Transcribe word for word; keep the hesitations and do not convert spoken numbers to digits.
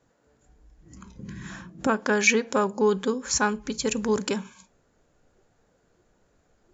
покажи погоду в санкт петербурге